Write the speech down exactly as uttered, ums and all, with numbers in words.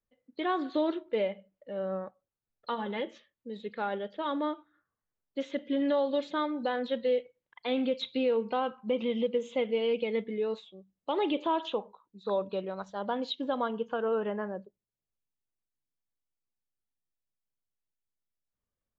Biraz zor bir e, alet, müzik aleti ama disiplinli olursan bence bir en geç bir yılda belirli bir seviyeye gelebiliyorsun. Bana gitar çok zor geliyor mesela. Ben hiçbir zaman gitarı öğrenemedim.